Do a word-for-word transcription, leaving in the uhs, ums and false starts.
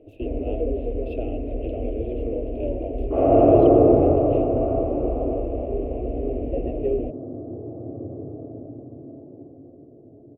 sine kjernepilarer i forhold til marxismen.